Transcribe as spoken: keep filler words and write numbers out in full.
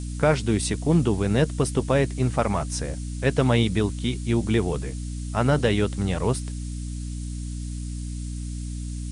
Каждую секунду в инет поступает информация. Это мои белки и углеводы. Она дает мне рост